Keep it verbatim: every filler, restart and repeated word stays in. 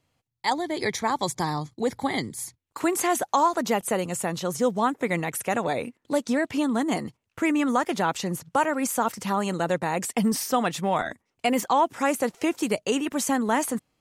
Elevate your travel style with Quince. Quince has all the jet-setting essentials you'll want for your next getaway, like European linen, premium luggage options, buttery soft Italian leather bags, and so much more. And is all priced at fifty to eighty percent less than...